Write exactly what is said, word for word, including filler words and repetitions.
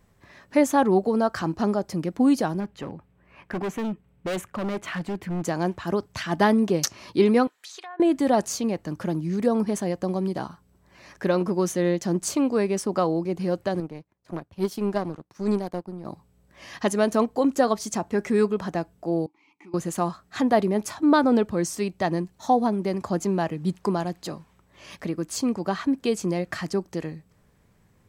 회사 로고나 간판 같은 게 보이지 않았죠. 그곳은 매스컴에 자주 등장한 바로 다단계, 일명 피라미드라 칭했던 그런 유령 회사였던 겁니다. 그런 그곳을 전 친구에게 속아 오게 되었다는 게 정말 배신감으로 분이 나더군요. 하지만 전 꼼짝없이 잡혀 교육을 받았고 그곳에서 한 달이면 천만 원을 벌 수 있다는 허황된 거짓말을 믿고 말았죠. 그리고 친구가 함께 지낼 가족들을